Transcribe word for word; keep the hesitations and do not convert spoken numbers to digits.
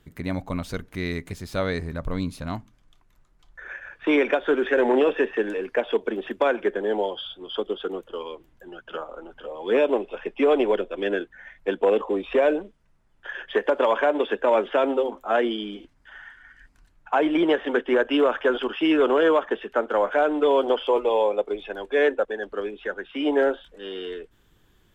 Queríamos conocer qué, qué se sabe desde la provincia, ¿no? Sí, el caso de Luciano Muñoz es el, el caso principal que tenemos nosotros en nuestro en nuestro, en nuestro gobierno, en nuestra gestión, y bueno, también el, el Poder Judicial. Se está trabajando, se está avanzando, hay, hay líneas investigativas que han surgido, nuevas, que se están trabajando, no solo en la provincia de Neuquén, también en provincias vecinas. Eh,